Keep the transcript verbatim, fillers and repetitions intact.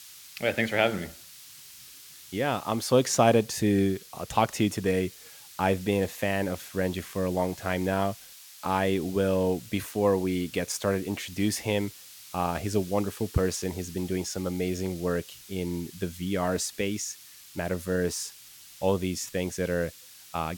Yeah, thanks for having me. Yeah, I'm so excited to uh, talk to you today. I've been a fan of Renji for a long time now. I will, before we get started, introduce him. Uh, he's a wonderful person. He's been doing some amazing work in the V R space, metaverse, all these things that are uh,